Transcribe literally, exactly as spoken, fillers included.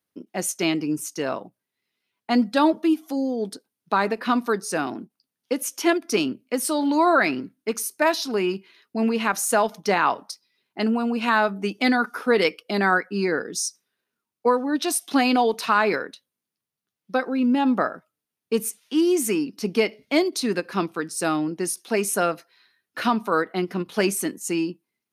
as standing still. And don't be fooled by the comfort zone. It's tempting. It's alluring, especially when we have self-doubt and when we have the inner critic in our ears, or we're just plain old tired. But remember, it's easy to get into the comfort zone, this place of comfort and complacency,